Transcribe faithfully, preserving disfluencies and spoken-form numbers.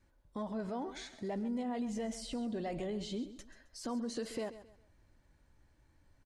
En revanche, la minéralisation de la greigite semble se faire